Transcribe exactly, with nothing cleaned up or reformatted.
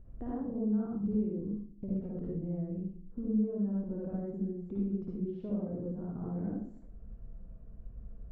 That will not do, interrupted Mary, who knew enough of a guardsman's duty to be sure it was not onerous.